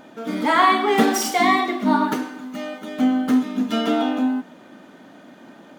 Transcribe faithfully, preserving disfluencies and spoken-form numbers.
that I will stand upon.